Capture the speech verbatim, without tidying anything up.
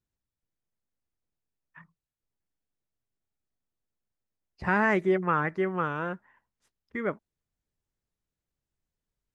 ใช่เกมหมาเกมหมาคือแบบ